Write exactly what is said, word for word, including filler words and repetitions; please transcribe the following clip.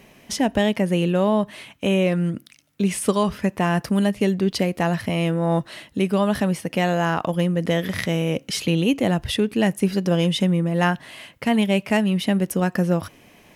שהפרק הזה היא לא אה, לשרוף את התמונת ילדות שהייתה לכם, או לגרום לכם להסתכל על ההורים בדרך אה, שלילית, אלא פשוט להציף את הדברים שממילא כנראה קיימים שם בצורה כזו.